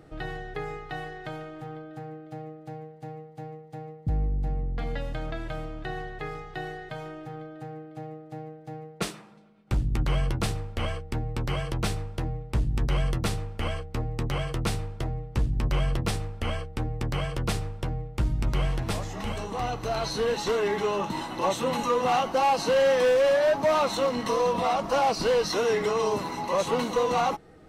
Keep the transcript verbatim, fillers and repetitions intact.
শেষ হইল বসন্ত বাতাসে বসন্ত বাতাসে শেষ হইল বসন্ত বাতাস